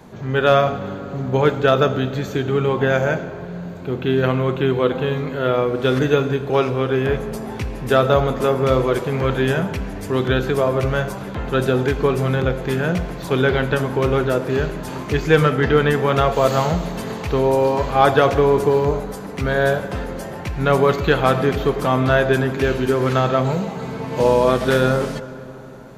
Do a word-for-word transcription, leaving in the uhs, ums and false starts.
मेरा बहुत ज़्यादा बिजी शेड्यूल हो गया है क्योंकि हम लोगों की वर्किंग जल्दी जल्दी कॉल हो रही है, ज़्यादा मतलब वर्किंग हो रही है। प्रोग्रेसिव आवर में थोड़ा जल्दी कॉल होने लगती है, सोलह घंटे में कॉल हो जाती है, इसलिए मैं वीडियो नहीं बना पा रहा हूँ। तो आज आप लोगों को मैं नव वर्ष की हार्दिक शुभकामनाएँ देने के लिए वीडियो बना रहा हूँ। और